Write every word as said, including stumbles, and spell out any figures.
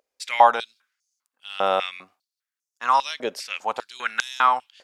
started, um, and all that good stuff. What they're doing now,